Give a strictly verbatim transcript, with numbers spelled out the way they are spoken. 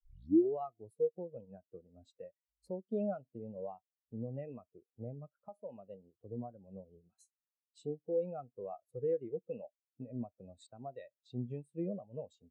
ここはご層構造になっておりまして、早期胃がんというのは胃の粘膜、粘膜下層までにとどまるものを言います。進行胃がんとはそれより奥の粘膜の下まで浸潤するようなものを進